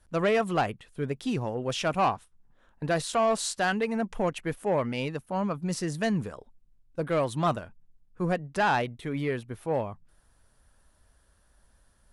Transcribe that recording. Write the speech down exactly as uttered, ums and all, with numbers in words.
The ray of light through the keyhole was shut off, and I saw standing in the porch before me the form of Missus Venville, the girl's mother, who had died two years before.